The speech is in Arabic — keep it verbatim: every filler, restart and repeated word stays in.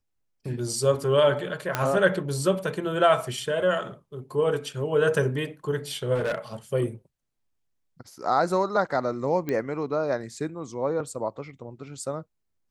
بالظبط بقى، أك- أك- حرفيا اه. أك- بالظبط كأنه بيلعب في الشارع كورة. هو ده تربية كرة الشوارع حرفيا. بس عايز اقول لك على اللي هو بيعمله ده، يعني سنه صغير، سبعتاشر تمنتاشر سنة،